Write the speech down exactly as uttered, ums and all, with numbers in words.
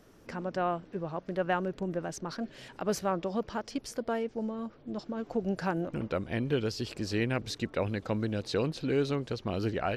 kann man da überhaupt mit der Wärmepumpe was machen. Aber es waren doch ein paar Tipps dabei, wo man noch mal gucken kann. Und am Ende, dass ich gesehen habe, es gibt auch eine Kombinationslösung, dass man also die alten